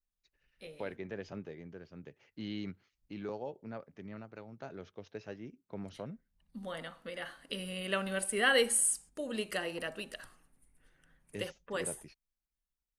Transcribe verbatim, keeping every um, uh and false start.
Joder, qué Eh, interesante, qué interesante. Y, y luego una, tenía una pregunta, ¿los costes allí cómo son? bueno, mira, eh, la universidad es pública y gratuita. Es Después, gratis.